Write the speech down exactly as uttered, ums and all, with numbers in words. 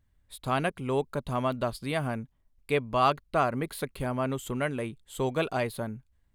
ਸਥਾਨਕ ਲੋਕ ਕਥਾਵਾਂ ਦੱਸਦੀਆਂ ਹਨ ਕਿ ਬਾਘ ਧਾਰਮਿਕ ਸਿੱਖਿਆਵਾਂ ਨੂੰ ਸੁਣਨ ਲਈ ਸੋਗਲ ਆਏ ਸਨ।